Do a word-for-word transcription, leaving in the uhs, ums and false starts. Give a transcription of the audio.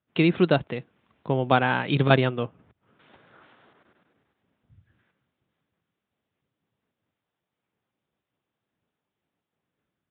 ¿qué disfrutaste? Como para ir variando.